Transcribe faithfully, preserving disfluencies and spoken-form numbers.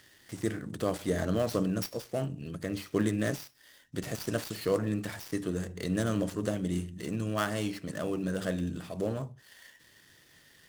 كتير بتقع فيها. يعني معظم الناس اصلا، ما كانش كل الناس بتحس نفس الشعور اللي انت حسيته ده، ان انا المفروض اعمل ايه، لانه هو عايش من اول ما دخل الحضانة